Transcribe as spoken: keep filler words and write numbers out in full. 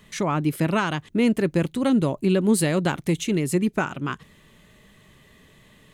Shoah di Ferrara, mentre per Turandot il Museo d'arte cinese di Parma.